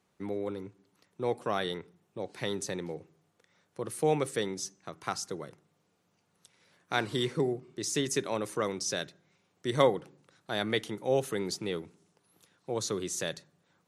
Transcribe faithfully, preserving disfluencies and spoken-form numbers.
mourning, nor crying, nor pains anymore, for the former things have passed away. And he who is seated on a throne said, Behold, I am making all things new. Also he said,